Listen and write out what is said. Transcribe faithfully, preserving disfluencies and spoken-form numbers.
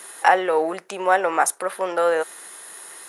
a lo último, a lo más profundo de